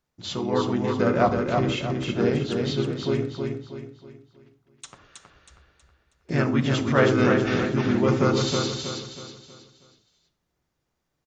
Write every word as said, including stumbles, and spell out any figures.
So, Lord, we need that application today specifically. And we just pray that you'll be with us